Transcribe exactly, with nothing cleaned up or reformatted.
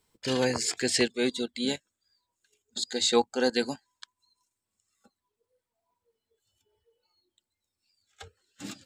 तो गाइस इसके सिर पे भी चोटी है, उसका शौक करा देखो।